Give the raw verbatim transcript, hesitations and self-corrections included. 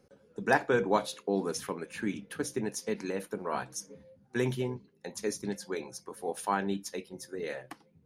The blackbird watched all this from the tree, twisting its head left and right, blinking and testing its wings before finally taking to the air.